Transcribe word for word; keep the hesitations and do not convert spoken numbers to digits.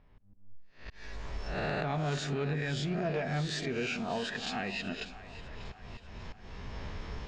Damals wurde er Sieger der Ernst Division ausgezeichnet.